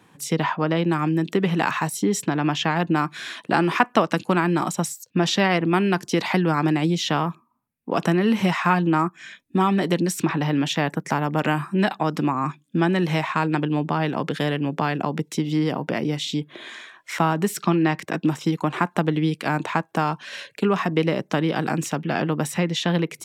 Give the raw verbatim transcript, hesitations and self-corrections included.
تصير حوالينا عم ننتبه لأحاسيسنا لمشاعرنا، لأنه حتى وقت نكون عنا قصص مشاعر منا كتير حلوة عم نعيشها، وقت نلهي حالنا ما عم نقدر نسمح لهالمشاعر تطلع لبرا، نقعد معها، ما نلهي حالنا بالموبايل أو بغير الموبايل أو بالتيفي أو بأي شيء. فديسكونكت قد ما فيكن، حتى بالويك اند، حتى كل واحد بيلاقي الطريقة الأنسب له، بس هيدي الشغلة كتير